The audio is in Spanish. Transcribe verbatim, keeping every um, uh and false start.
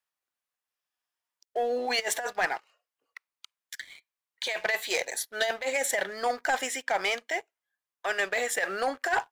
Uy, esta es buena. ¿Qué prefieres? ¿No envejecer nunca físicamente o no envejecer nunca